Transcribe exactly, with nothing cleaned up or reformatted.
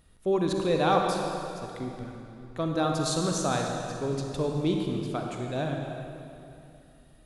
"Ford has cleared out," said Cooper. "Gone down to Summerside to go into Tobe Meeking's factory there."